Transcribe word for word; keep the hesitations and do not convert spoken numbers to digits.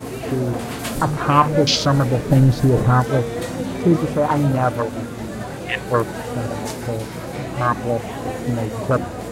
to accomplish some of the things he accomplished. He would say, I never went to work to accomplish, you know,